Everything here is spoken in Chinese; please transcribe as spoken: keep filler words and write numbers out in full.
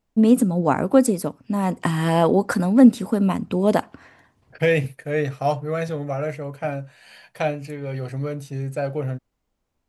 没怎么玩过这种，那呃，我可能问题会蛮多的。可以可以，好，没关系，我们玩的时候看看这个有什么问题在过程。